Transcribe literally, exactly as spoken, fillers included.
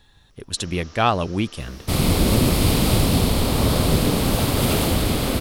It was to be a gala weekend.